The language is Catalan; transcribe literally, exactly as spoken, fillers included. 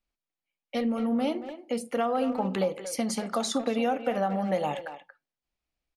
El monument es troba incomplet, sense el cos superior per damunt de l'arc.